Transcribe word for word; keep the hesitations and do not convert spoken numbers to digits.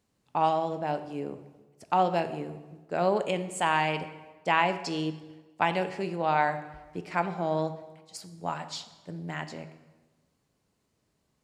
all about you. It's all about you. Go inside, dive deep, find out who you are, become whole, and just watch the magic